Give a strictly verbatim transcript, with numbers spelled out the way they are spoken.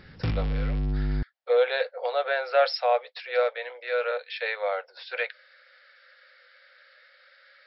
hatırlamıyorum. Böyle ona benzer sabit rüya benim bir ara şey vardı. Sürekli